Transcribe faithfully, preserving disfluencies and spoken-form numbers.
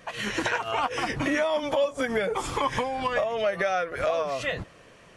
Yo, I'm posting this. Oh my, oh my god. Oh, oh shit.